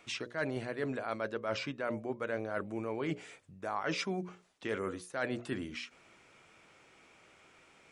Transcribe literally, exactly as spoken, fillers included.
شەکانی هەرێم لە ئامادەباشیدان بۆ بەرەنگاربوونەوەی داعش و تێرۆریستانی تریش.